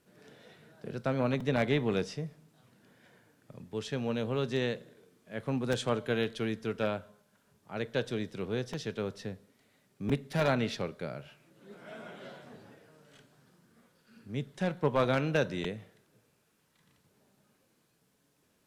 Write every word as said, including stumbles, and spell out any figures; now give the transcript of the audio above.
তো এটা তো আমি অনেক দিন আগেই বলেছি। বসে মনে হলো যে এখন বোধহয় সরকারের চরিত্রটা আরেকটা চরিত্র হয়েছে, সেটা হচ্ছে মিথ্যা রানী সরকার। মিথ্যার প্রপাগান্ডা দিয়ে